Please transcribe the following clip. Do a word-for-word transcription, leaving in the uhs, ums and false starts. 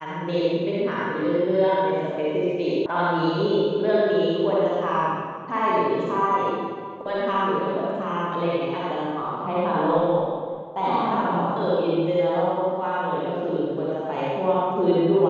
ฉันเน้นเป็นถามเป็นเรื่องๆเป็น specific ตอนนี้เรื่องนี้ควรจะทำใช่หรือไม่ใช่ควรทำหรือไม่ควรทำอะไรอย่างเงี้ยอาจจะตอบให้ follow แต่อ๋อถ้าแบบว่าเออ in general กว้างๆเลยก็คือควรจะไปพวกพื้นดว